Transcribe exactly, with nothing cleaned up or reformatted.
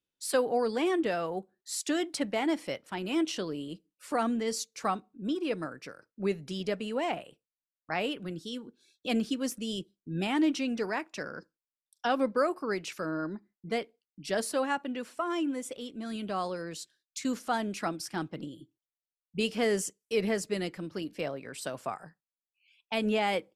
So Orlando stood to benefit financially from this Trump media merger with D W A, right? When he, and he was the managing director of a brokerage firm that just so happened to find this eight million dollars to fund Trump's company because it has been a complete failure so far. And yet